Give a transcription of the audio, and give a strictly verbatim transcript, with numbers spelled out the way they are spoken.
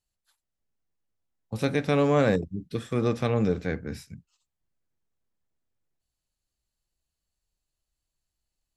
お酒頼まないで、ずっとフード頼んでるタイプですね。